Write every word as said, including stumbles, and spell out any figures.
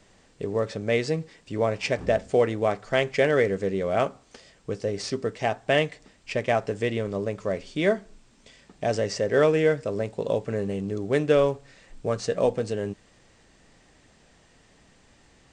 It works amazing. If you want to check that forty watt crank generator video out with a supercap bank, check out the video in the link right here. As I said earlier, the link will open in a new window. Once it opens in a